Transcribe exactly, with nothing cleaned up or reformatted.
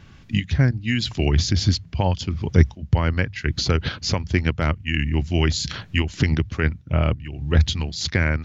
you can use voice. This is part of what they call biometrics. So something about you, your voice, your fingerprint, uh, your retinal scan,